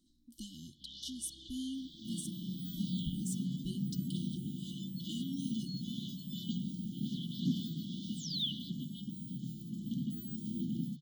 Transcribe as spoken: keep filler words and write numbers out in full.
that just being visible, being present, being together, I'm letting